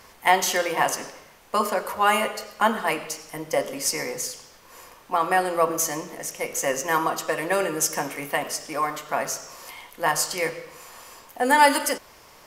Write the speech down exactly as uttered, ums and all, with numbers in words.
and Shirley Hazzard. Both are quiet, unhyped, and deadly serious. While Marilynne Robinson, as Kate says, now much better known in this country thanks to the Orange Prize last year. And then I looked at